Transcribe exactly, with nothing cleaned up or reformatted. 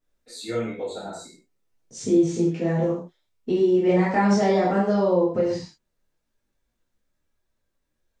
y cosas así. Sí, sí, claro. Y ven acá, o sea, ya cuando pues